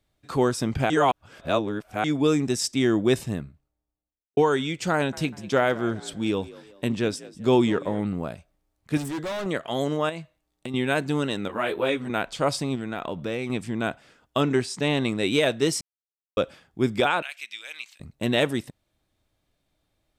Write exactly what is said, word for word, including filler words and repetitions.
course and power, are you willing to steer with him? Or are you trying to take the driver's wheel and just go your own way? Because if you're going your own way and you're not doing it in the right way, if you're not trusting, if you're not obeying, if you're not understanding that, yeah, this is, but with God, I could do anything and everything.